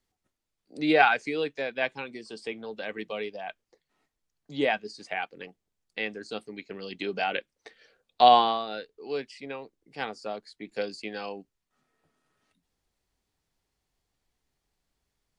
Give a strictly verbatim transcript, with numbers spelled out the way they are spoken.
Yeah, I feel like that, that kind of gives a signal to everybody that, yeah, this is happening, and there's nothing we can really do about it. Uh, which, you know, kind of sucks because, you know,